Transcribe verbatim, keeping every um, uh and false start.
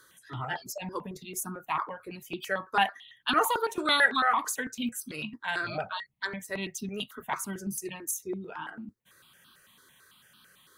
Uh-huh. Um, so I'm hoping to do some of that work in the future. But I'm also open to where, where Oxford takes me. Um, yeah. I'm, I'm excited to meet professors and students who um,